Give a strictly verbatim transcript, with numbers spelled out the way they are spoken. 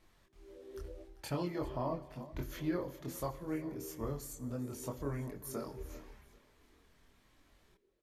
Tell your heart that the fear of the suffering is worse than the suffering itself.